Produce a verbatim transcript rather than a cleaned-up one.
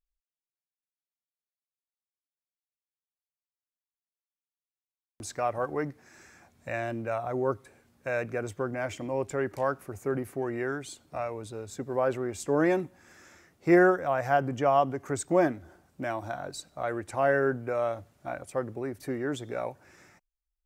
I'm Scott Hartwig, and uh, I worked at Gettysburg National Military Park for thirty-four years. I was a supervisory historian. Here I had the job that Chris Gwynn now has. I retired, uh, it's hard to believe, two years ago.